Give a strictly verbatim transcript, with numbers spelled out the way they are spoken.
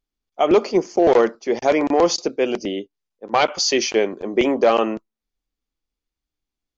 I'm looking forward to having more stability in my position and being done